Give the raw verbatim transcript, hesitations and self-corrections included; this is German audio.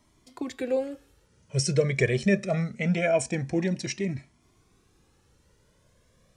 gut gelungen. Hast du damit gerechnet, am Ende auf dem Podium zu stehen?